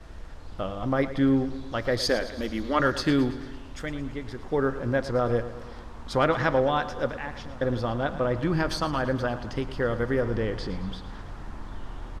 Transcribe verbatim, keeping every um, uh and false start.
Uh, I might do, like I said, maybe one or two training gigs a quarter, and that's about it. So I don't have a lot of action items on that, but I do have some items I have to take care of every other day, it seems.